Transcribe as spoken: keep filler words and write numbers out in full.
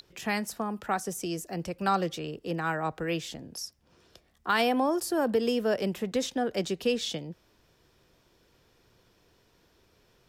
transform processes and technology in our operations. I am also a believer in traditional education